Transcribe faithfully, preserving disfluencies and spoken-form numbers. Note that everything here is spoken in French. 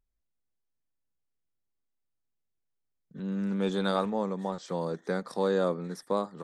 Mmh, mais généralement, le match genre, était incroyable, n'est-ce pas?